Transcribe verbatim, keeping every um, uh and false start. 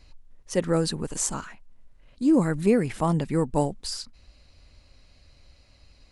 said Rosa with a sigh. "You are very fond of your bulbs."